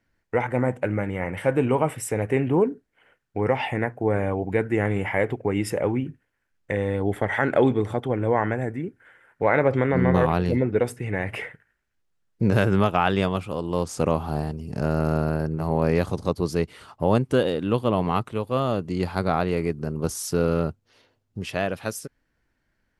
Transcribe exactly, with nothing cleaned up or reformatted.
راح جامعة ألمانيا، يعني خد اللغة في السنتين دول وراح هناك، و- وبجد يعني حياته كويسة قوي. آه، وفرحان قوي بالخطوة اللي هو عملها دي. وأنا بتمنى إن أنا دماغ أروح عالية. أكمل دراستي هناك. ده دماغ عالية ما شاء الله الصراحة، يعني آه ان هو ياخد خطوة زي. هو انت اللغة لو معاك لغة دي حاجة عالية جدا، بس آه مش عارف، حاسس